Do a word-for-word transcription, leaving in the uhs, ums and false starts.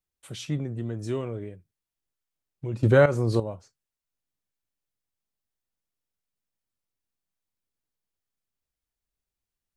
verschiedene Dimensionen gehen. Multiversen und sowas.